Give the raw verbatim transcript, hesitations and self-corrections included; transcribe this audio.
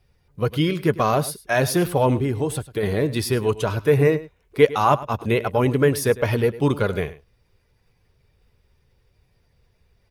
وکیل کے پاس ایسے فارم بھی ہو سکتے ہیں جسے وہ چاہتے ہیں کہ آپ اپنے اپائنٹمنٹ سے پہلے پُر کر دیں۔